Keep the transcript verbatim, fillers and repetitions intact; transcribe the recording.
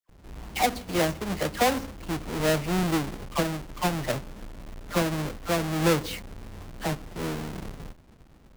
actually I think the townspeople were really con- converts from, from which at the